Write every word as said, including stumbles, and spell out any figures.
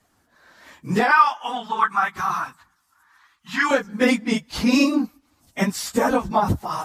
Now, O Lord my God, you have made me king instead of my father.